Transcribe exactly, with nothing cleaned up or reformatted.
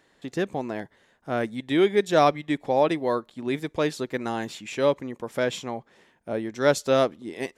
tip on there. Uh, you do a good job. You do quality work. You leave the place looking nice. You show up and you're professional. Uh, you're dressed up. You,